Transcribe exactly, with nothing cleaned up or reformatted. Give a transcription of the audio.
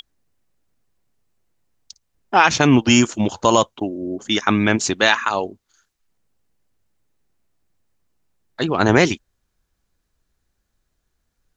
عشان نضيف ومختلط وفي حمام سباحة و... ايوه انا مالي.